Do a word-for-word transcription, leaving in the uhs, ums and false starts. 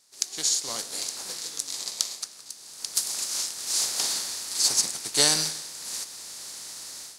just slightly. Setting up again.